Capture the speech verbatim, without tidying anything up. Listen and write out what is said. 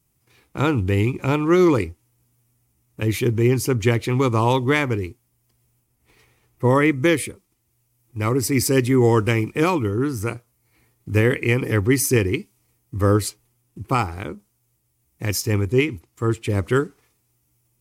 and being unruly. They should be in subjection with all gravity. For a bishop, notice he said you ordain elders there in every city, verse five. That's Timothy, first chapter,